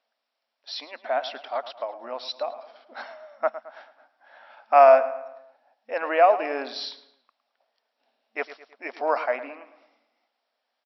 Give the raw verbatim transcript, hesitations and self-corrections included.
The senior pastor talks about real stuff. uh, and the reality is, if if we're hiding